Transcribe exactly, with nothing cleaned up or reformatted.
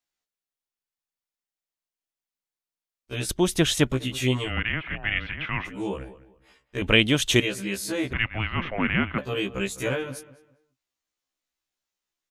Ты спустишься по течению рек и пересечешь горы. Ты пройдешь через леса и переплывешь моря, которые простираются